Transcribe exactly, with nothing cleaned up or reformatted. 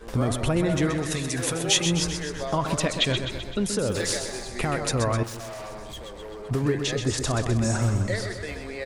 The most plain and durable things in furnishings, architecture and service characterise the rich of this type in their homes.